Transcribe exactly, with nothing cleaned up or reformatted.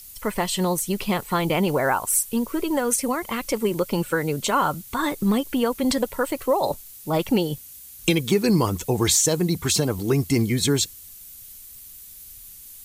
Professionals you can't find anywhere else, including those who aren't actively looking for a new job, but might be open to the perfect role, like me. In a given month, over seventy percent of LinkedIn users